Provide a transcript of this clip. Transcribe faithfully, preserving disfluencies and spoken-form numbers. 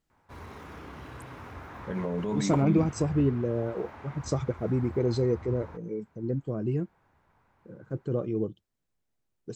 الموضوع بص انا عندي بيكون. واحد صاحبي ال- واحد صاحبي حبيبي كده زيك كده، آه، كلمته عليها، آه، خدت رايه برضه.